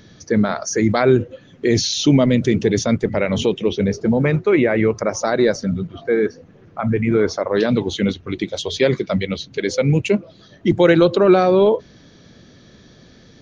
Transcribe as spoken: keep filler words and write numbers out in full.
sistema Ceibal es sumamente interesante para nosotros en este momento, y hay otras áreas en donde ustedes han venido desarrollando cuestiones de política social que también nos interesan mucho. Y por el otro lado,